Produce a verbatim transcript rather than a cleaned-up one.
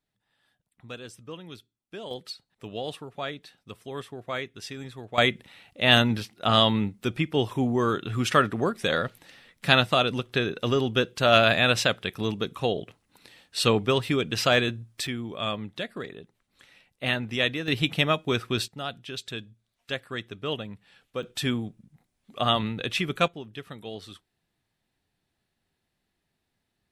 But as the building was built, the walls were white, the floors were white, the ceilings were white, and um, the people who were who started to work there kind of thought it looked a, a little bit uh, antiseptic, a little bit cold. So Bill Hewitt decided to um, decorate it. And the idea that he came up with was not just to decorate the building, but to um, achieve a couple of different goals as